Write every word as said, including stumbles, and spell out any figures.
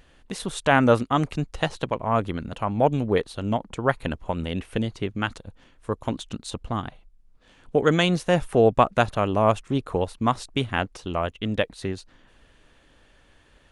This will stand as an uncontestable argument that our modern wits are not to reckon upon the infinity of matter for a constant supply. What remains therefore but that our last recourse must be had to large indexes